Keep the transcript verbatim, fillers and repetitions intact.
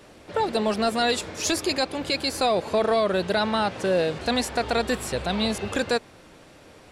Naprawdę można znaleźć wszystkie gatunki, jakie są. Horrory, dramaty. Tam jest ta tradycja, tam jest ukryte